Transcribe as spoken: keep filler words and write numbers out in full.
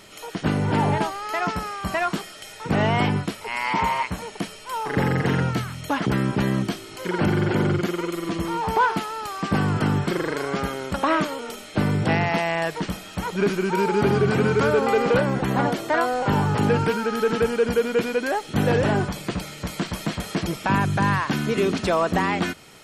Pero, pero, pero. Eh, eh. Pa. Pa. Pa. Eh.爸爸，ミルクちょうだい。